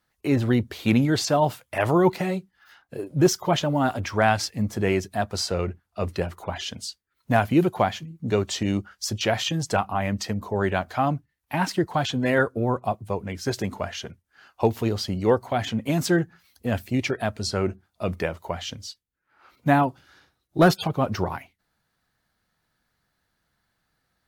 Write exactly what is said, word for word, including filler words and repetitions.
Is repeating yourself ever okay? This question I want to address in today's episode of Dev Questions. Now, if you have a question, you can go to suggestions dot i am tim corey dot com, ask your question there, or upvote an existing question. Hopefully you'll see your question answered in a future episode of Dev Questions. Now, let's talk about dry.